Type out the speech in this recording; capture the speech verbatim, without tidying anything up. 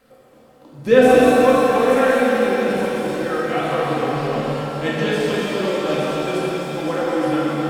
This is what we're going to do in the spirit. And just so you know, like, this is for whatever reason,